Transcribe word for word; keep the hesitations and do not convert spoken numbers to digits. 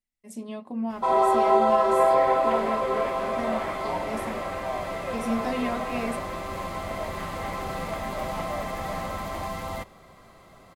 enseñó como a apreciar más todo lo que parte de la naturaleza, que siento yo que es